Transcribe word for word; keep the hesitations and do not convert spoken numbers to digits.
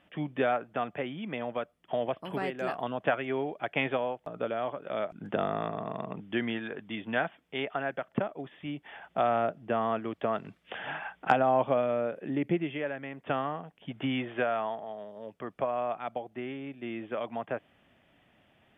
partout de, dans le pays, mais on va on va se on trouver va là, là en Ontario à quinze heures de l'heure euh, dans deux mille dix-neuf et en Alberta aussi euh, dans l'automne. Alors, euh, les P D G à la même temps qui disent euh, on ne peut pas aborder les augmentations